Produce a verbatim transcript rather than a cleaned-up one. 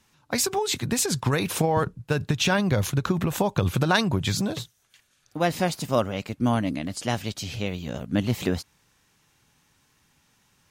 I suppose you could, this is great for the, the Teanga, for the Cúpla Focal, for the language, isn't it? Well, first of all, Ray, good morning, and it's lovely to hear you. Mellifluous.